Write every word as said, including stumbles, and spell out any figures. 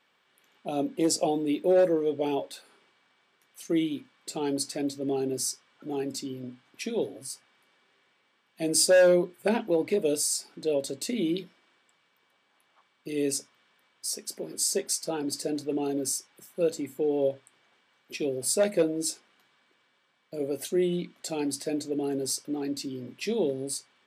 um, is on the order of about three times ten to the minus nineteen joules. And so that will give us delta T is six point six times ten to the minus thirty-four joule seconds over three times ten to the minus nineteen joules,